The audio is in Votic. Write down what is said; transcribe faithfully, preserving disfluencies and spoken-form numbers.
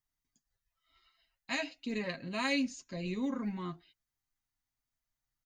Ähkärä läiska jurma